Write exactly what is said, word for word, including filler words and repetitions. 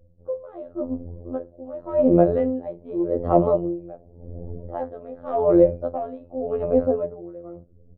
ก็ไม่คือมันกูไม่ค่อยเห็นมันเล่นไอจีเลยทำอ่ะมึงแบบถ้าจะไม่เข้าเลยสตอรี่กูมันยังไม่เคยมาดูเลยมั้ง